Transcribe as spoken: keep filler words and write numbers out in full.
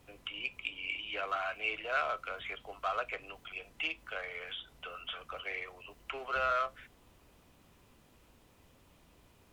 antic i hi ha l'anella que circumvala aquest nucli antic, que és doncs, el carrer u d'octubre,